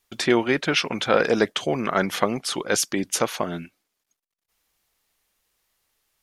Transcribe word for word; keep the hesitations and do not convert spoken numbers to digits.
theoretisch unter Elektroneneinfang zu Sb zerfallen.